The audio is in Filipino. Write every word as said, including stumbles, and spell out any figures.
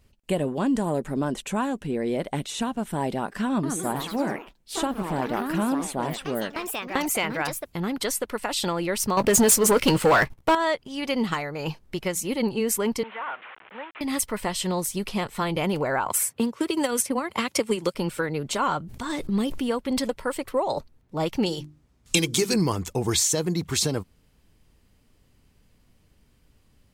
Get a one dollar per month trial period at shopify.com slash work. Shopify.com slash work. I'm Sandra. I'm Sandra. And I'm, the- and I'm just the professional your small business was looking for. But you didn't hire me because you didn't use LinkedIn Jobs. LinkedIn has professionals you can't find anywhere else, including those who aren't actively looking for a new job, but might be open to the perfect role, like me. In a given month, over seventy percent of